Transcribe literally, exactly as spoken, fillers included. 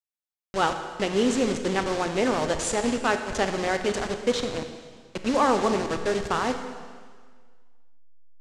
Well, magnesium is the number one mineral that seventy-five percent of Americans are deficient in. If you are a woman over thirty-five,